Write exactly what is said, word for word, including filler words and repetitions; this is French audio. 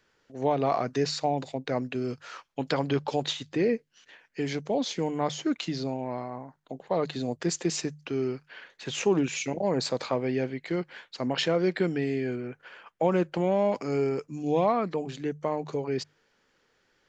voilà, à descendre en termes de, en termes de quantité. Et je pense qu'il y en a ceux qui ont, euh, donc voilà, qu'ils ont testé cette, euh, cette solution et ça travaillait avec eux, ça marchait avec eux. Mais euh, honnêtement, euh, moi, donc je ne l'ai pas encore essayé.